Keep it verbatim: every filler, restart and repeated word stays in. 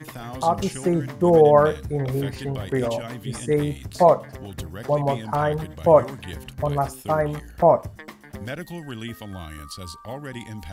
How to say door in Haitian Creole? We say pot. One more time, pot. One last time, pot. Medical Relief Alliance has already impacted